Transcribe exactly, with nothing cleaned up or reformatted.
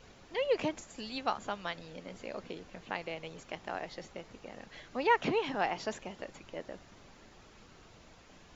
No, you can just leave out some money and then say, okay, you can fly there, and then you scatter our ashes there together. Oh yeah, can we have our ashes scattered together?